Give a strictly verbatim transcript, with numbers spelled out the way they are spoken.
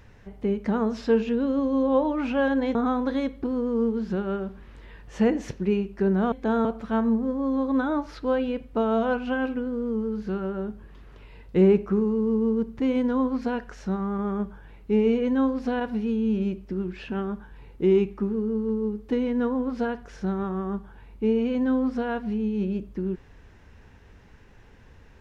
Et quand ce jour, jeune et tendre épouse, s'explique que notre amour, n'en soyez pas jalouse. Écoutez nos accents et nos avis touchants. Écoutez nos accents et nos avis touchants.